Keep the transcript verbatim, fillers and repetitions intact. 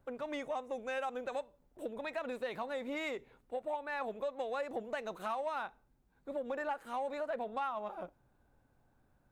มันก็มีความสุขในระดับหนึ่งแต่ว่าผมก็ไม่กล้าปฏิเสธเขาไงพี่เพราะพ่อแม่ผมก็บอกว่าผมแต่งกับเขาอะคือผมไม่ได้รักเขาพี่เข้าใจผมบ้างวะ